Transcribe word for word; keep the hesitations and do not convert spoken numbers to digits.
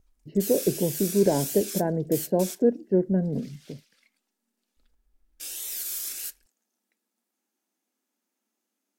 e configurate tramite software giornalmente.